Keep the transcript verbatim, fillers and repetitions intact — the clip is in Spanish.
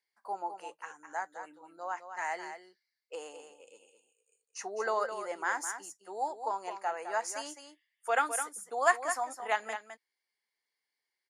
como que anda, todo el mundo va a estar eh, chulo y demás, y tú con el cabello así, fueron dudas que son realmente